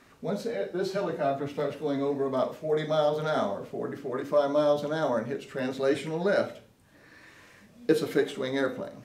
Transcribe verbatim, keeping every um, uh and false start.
Once this helicopter starts going over about forty miles an hour, forty, forty-five miles an hour, and hits translational lift, it's a fixed-wing airplane.